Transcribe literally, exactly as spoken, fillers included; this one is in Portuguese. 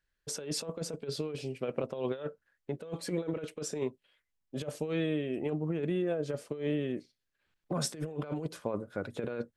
sair só com essa pessoa, a gente vai pra tal lugar. Então eu consigo lembrar, tipo assim, já foi em hamburgueria, já foi. Nossa, teve um lugar muito foda, cara, que era